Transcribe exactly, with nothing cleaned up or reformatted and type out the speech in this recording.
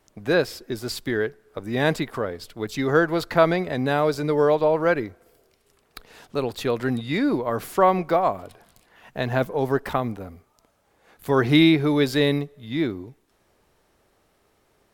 This is the spirit of the Antichrist, which you heard was coming and now is in the world already. Little children, you are from God and have overcome them. For he who is in you